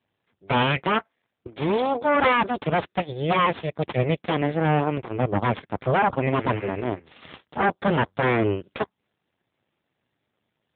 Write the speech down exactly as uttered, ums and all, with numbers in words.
내가 누구라도 들었을 때 이해할 수 있고 재밌게 하는 실험하는 방법이 뭐가 있을까? 그거를 고민하다 보면은 조금 어떤 툭